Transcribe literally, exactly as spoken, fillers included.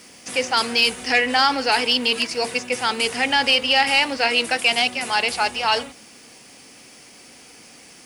के सामने धरना, मुजाहिरीन ने डीसी ऑफिस के सामने धरना दे दिया है। मुजाहिरीन का कहना है कि हमारे शादी हाल